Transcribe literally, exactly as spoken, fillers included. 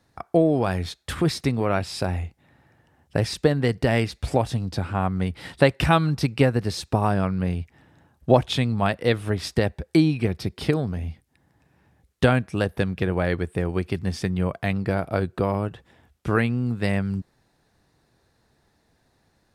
always twisting what I say. They spend their days plotting to harm me. They come together to spy on me, watching my every step, eager to kill me. Don't let them get away with their wickedness in your anger, O God. Bring them